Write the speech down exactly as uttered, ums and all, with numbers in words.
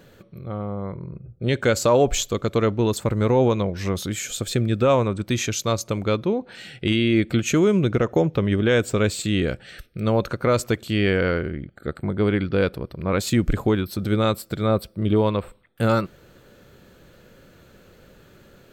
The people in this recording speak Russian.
некое сообщество, которое было сформировано уже еще совсем недавно, в две тысячи шестнадцатом году, и ключевым игроком там является Россия. Но вот как раз-таки, как мы говорили до этого, там на Россию приходится двенадцать-тринадцать миллионов